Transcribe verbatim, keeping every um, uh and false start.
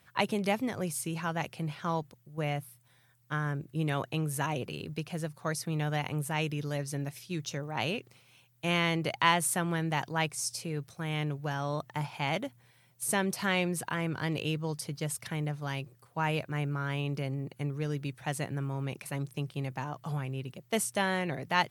I can definitely see how that can help with, um, you know, anxiety, because, of course, we know that anxiety lives in the future, right? And as someone that likes to plan well ahead, sometimes I'm unable to just kind of like quiet my mind and, and really be present in the moment because I'm thinking about, oh, I need to get this done or that